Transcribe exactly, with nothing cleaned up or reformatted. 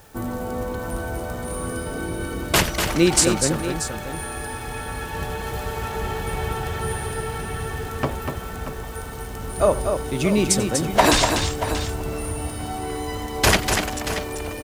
Need something. Need something. Oh, oh, did you oh, need did something? You need something?